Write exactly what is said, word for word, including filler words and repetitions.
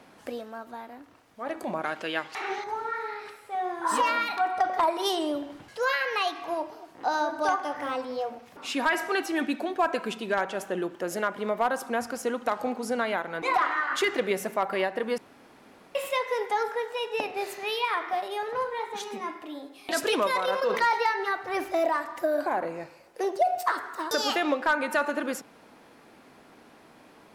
Primăvară. Oare cum arată ea? Frumoasă! Și are portocaliu. Toamna-i cu uh, portocaliu. Și hai, spuneți-mi un pic, cum poate câștiga această luptă? Zâna primăvară, spuneați că se luptă acum cu zâna iarnă. Da. Ce trebuie să facă ea? Trebuie să cântăm cântece despre ea, că eu nu vreau să vin la prim. Știi primăvara, tot. Mâncarea mea preferată. Care e? Înghețata. Să putem mânca înghețată trebuie să...